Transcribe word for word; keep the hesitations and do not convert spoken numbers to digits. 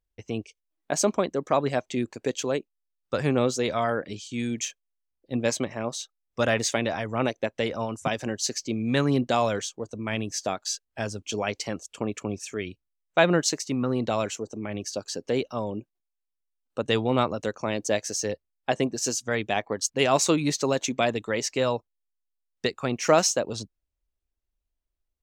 I think at some point they'll probably have to capitulate, but who knows? They are a huge investment house. But I just find it ironic that they own five hundred sixty million dollars worth of mining stocks as of July tenth, twenty twenty-three. five hundred sixty million dollars worth of mining stocks that they own, but they will not let their clients access it. I think this is very backwards. They also used to let you buy the Grayscale Bitcoin Trust that was